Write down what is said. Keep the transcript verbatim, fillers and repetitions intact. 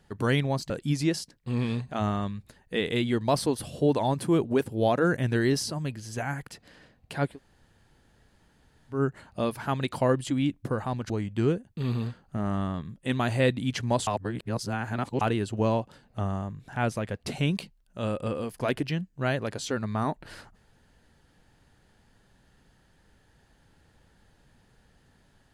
your brain wants the easiest. Mm-hmm. Um, it, it, your muscles hold onto it with water, and there is some exact calculation of how many carbs you eat per how much while you do it. Mm-hmm. Um, in my head, each muscle body as well um, has like a tank uh, of glycogen, right? Like a certain amount.